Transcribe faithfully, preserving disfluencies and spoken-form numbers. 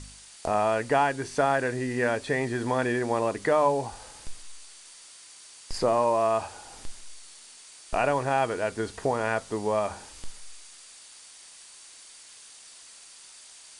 Uh, guy decided he uh, changed his mind. He didn't want to let it go. So uh, I don't have it at this point. I have to uh,